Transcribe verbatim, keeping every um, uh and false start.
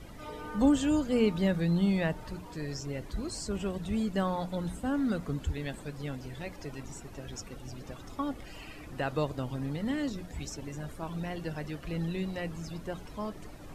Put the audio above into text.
Bonjour et bienvenue à toutes et à tous. Aujourd'hui dans On Femme, comme tous les mercredis en direct de dix-sept heures jusqu'à dix-huit heures trente, d'abord dans Remue Ménage, puis c'est les informels de Radio Pleine Lune à dix-huit heures trente